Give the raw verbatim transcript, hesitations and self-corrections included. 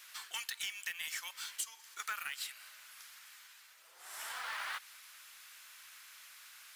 und ihm den Echo zu überreichen.